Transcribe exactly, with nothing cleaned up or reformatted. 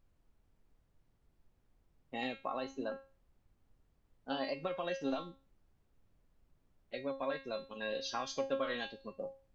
হ্যাঁ, পালাইছিলাম। আহ, একবার পালাইছিলাম। একবার পালাইছিলাম, মানে সাহস করতে পারি না ঠিক মতো।